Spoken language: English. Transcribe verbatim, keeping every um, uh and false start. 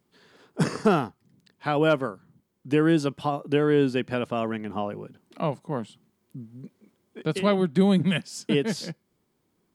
However, there is a po- there is a pedophile ring in Hollywood. Oh, of course. That's it, why we're doing this. It's